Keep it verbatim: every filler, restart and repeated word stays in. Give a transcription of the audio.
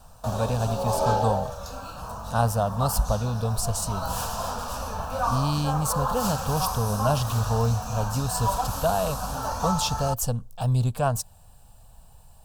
во дворе родительского дома, а заодно спалил дом соседей. И несмотря на то, что наш герой родился в Китае, он считается американским.